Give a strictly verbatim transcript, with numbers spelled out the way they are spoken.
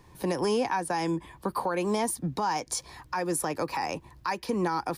definitely as I'm recording this, but I was like, okay, I cannot afford